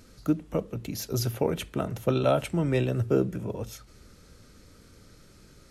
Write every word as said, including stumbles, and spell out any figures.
good properties as a forage plant for large mammalian herbivores.